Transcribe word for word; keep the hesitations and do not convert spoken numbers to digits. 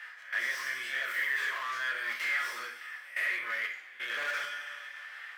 I guess maybe he had a fingertip on that and it canceled it. Anyway, he doesn't